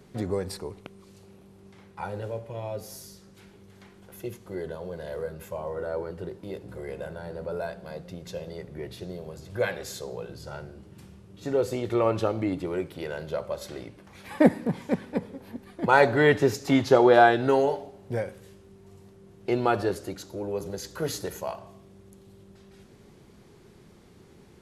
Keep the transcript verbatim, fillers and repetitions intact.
Did you go in school? I never passed fifth grade, and when I ran forward, I went to the eighth grade, and I never liked my teacher in eighth grade. Her name was Granny Souls, and she just eat lunch and beat you with a cane and drop asleep. My greatest teacher where I know yeah. in Majestic School was Miss Christopher.